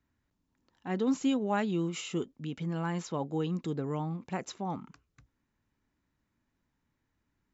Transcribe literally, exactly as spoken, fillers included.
I don't see why you should be penalised for going to the wrong platform